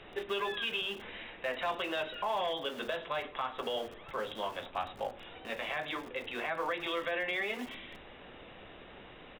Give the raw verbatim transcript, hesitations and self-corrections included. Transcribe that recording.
this little kitty that's helping us all live the best life possible for as long as possible. And if you have, your, if you have a regular veterinarian,